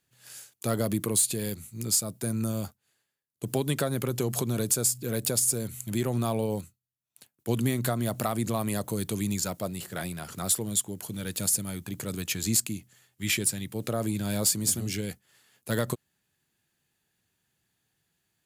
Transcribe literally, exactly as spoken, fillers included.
tak aby proste sa ten, to podnikanie pre tie obchodné reťazce vyrovnalo podmienkami a pravidlami, ako je to v iných západných krajinách. Na Slovensku obchodné reťazce majú trikrát väčšie zisky, vyššie ceny potravín a ja si myslím, uh-huh. že tak ako